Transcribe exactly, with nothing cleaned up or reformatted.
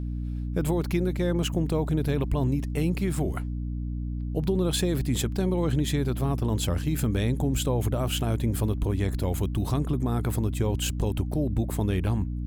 Het woord kinderkermis komt ook in het hele plan niet één keer voor. Op donderdag zeventien september organiseert het Waterlands Archief een bijeenkomst over de afsluiting van het project over het toegankelijk maken van het Joods protocolboek van Edam.